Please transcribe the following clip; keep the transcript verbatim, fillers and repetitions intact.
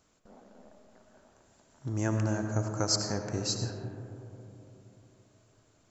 мемная кавказская песня